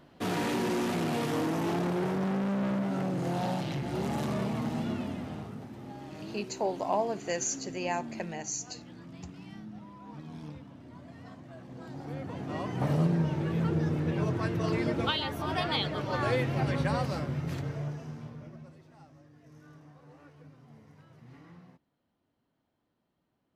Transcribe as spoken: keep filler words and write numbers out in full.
He told all of this to the alchemist. Olha, só danado.